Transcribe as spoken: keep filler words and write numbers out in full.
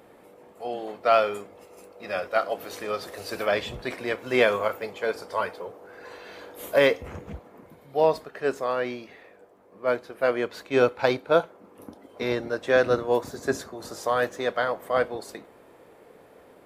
although, you know, that obviously was a consideration, particularly of Leo, I think, chose the title. It was because I wrote a very obscure paper in the Journal of the Royal Statistical Society about five or six